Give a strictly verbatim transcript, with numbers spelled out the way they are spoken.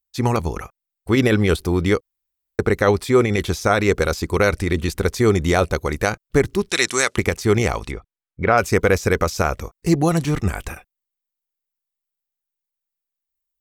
Lavoro. Qui nel mio studio, le precauzioni necessarie per assicurarti registrazioni di alta qualità per tutte le tue applicazioni audio. Grazie per essere passato e buona giornata.